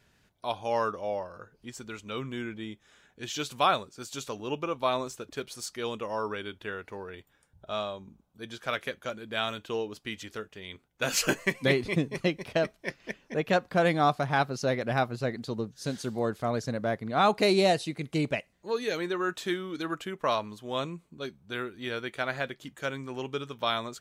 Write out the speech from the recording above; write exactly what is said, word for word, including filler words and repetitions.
a hard R. He said there's no nudity. It's just violence. It's just a little bit of violence that tips the scale into R-rated territory. Um, they just kind of kept cutting it down until it was P G thirteen. That's they they kept they kept cutting off a half a second, a half a second until the censor board finally sent it back and go, okay, yes, you can keep it. Well, yeah, I mean there were two there were two problems. One, like there, you know, they kind of had to keep cutting a little bit of the violence